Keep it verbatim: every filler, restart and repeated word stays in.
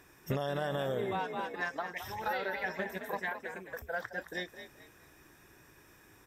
नाही नाही नाही